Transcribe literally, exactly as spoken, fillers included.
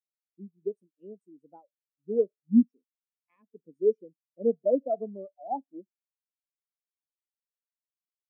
so you can get some answers about your future at the position. And if both of them are awful,